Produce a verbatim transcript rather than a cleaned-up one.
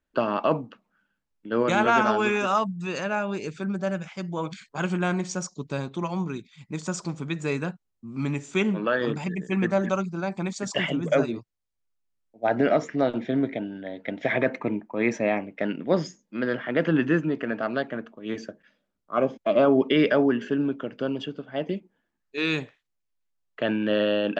بتاع اب، اللي هو يا الراجل لهوي عندكم. يا اب، يا لهوي الفيلم ده انا بحبه قوي. عارف اللي انا نفسي اسكن، كنت طول عمري نفسي اسكن في بيت زي ده من الفيلم. انا والله بحب الفيلم ده فيلم، لدرجه ان انا كان نفسي فيلم اسكن في حلو بيت زيه. قوي. وبعدين اصلا الفيلم كان كان فيه حاجات كانت كويسه يعني، كان بص من الحاجات اللي ديزني كانت عاملاها كانت كويسه. عارف او ايه اول فيلم كرتون انا شفته في حياتي؟ ايه؟ كان